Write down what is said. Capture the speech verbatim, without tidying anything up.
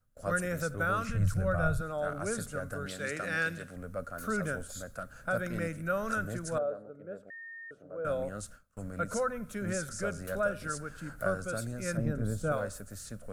When hath abounded toward us in all wisdom, verse eight, and prudence, having made known unto us the mystery of his will, according to his good pleasure which he purposed in himself.